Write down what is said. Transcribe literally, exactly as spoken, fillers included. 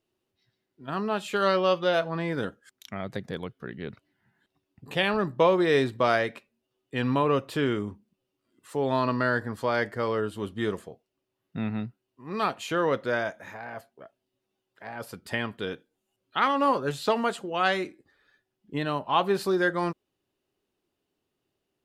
I'm not sure I love that one either. I think they look pretty good. Cameron Bovier's bike in Moto two, full-on American flag colors, was beautiful. Mm-hmm. I'm not sure what that half-ass attempt at... I don't know. There's so much white. You know, obviously they're going...